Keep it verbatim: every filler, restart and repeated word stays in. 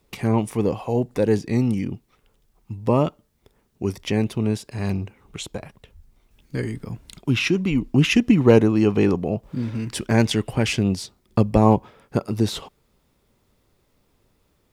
count for the hope that is in you, but with gentleness and respect. There you go. We should be we should be readily available mm-hmm. to answer questions about this